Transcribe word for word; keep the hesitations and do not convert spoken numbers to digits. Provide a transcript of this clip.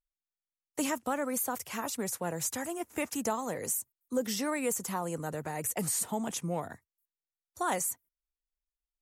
They have buttery soft cashmere sweaters starting at fifty dollars, luxurious Italian leather bags, and so much more. Plus,